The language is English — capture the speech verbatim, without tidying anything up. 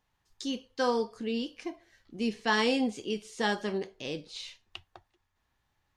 Quito Creek defines its southern edge.